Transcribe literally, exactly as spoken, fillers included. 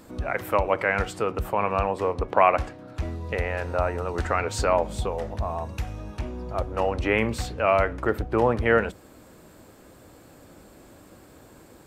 I felt like I understood the fundamentals of the product and uh, you know, that we're trying to sell. So um, I've known James uh, Griffith Dueling here, and